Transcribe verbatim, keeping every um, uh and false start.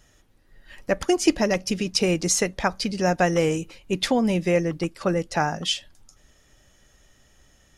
La principale activité de cette partie de la vallée est tournée vers le décolletage.